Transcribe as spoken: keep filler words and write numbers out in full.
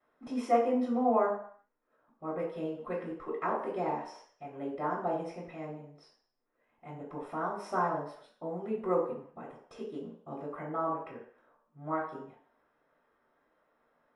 Twenty seconds more. Barbicane quickly put out the gas and lay down by his companions, and the profound silence was only broken by the ticking of the chronometer, marking